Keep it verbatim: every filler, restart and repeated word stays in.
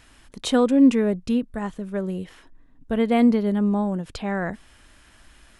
The children drew a deep breath of relief, but it ended in a moan of terror.